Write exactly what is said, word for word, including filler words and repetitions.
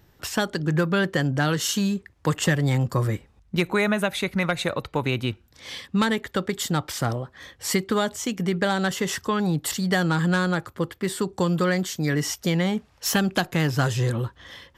psat, kdo byl ten další po Černěnkovi. Děkujeme za všechny vaše odpovědi. Marek Topič napsal: situaci, kdy byla naše školní třída nahnána k podpisu kondolenční listiny, jsem také zažil.